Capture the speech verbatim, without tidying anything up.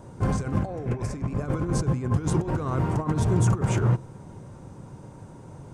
Then all will see the evidence of the invisible God promised in Scripture.